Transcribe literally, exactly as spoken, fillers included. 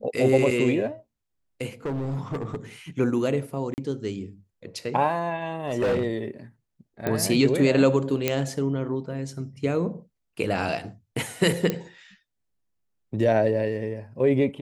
¿O, o cómo es su Eh, vida? es como los lugares favoritos de ellos, ¿cachai? Ah, ya, ya, Sí. ya, ya. Como si Ah, qué ellos tuvieran la buena. oportunidad de hacer una ruta de Santiago, que la hagan. Ya, ya, ya, ya. Oye, qué,